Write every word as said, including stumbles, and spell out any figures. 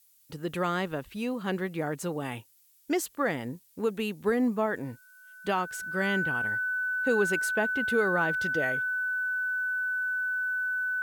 to the drive a few hundred yards away. Miss Bryn would be Bryn Barton, Doc's granddaughter, who was expected to arrive today.